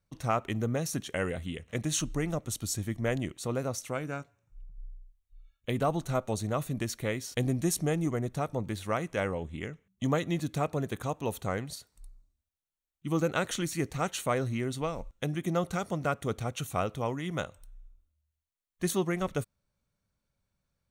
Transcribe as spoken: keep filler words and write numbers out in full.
tap in the message area here, and this should bring up a specific menu. So let us try that. A double tap was enough in this case, and in this menu, when you tap on this right arrow here, you might need to tap on it a couple of times. You will then actually see a attach file here as well, and we can now tap on that to attach a file to our email. This will bring up the